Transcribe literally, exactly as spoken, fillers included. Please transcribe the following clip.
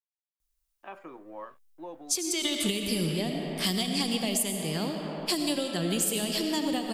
침지를 불에 태우면 강한 향이 발산되어 향료로 널리 쓰여 향나무라고